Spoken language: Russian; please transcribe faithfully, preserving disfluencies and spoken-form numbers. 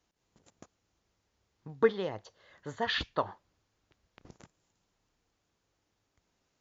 блядь за что